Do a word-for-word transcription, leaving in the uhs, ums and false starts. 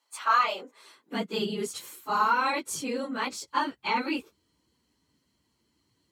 time, but they used far too much of everything.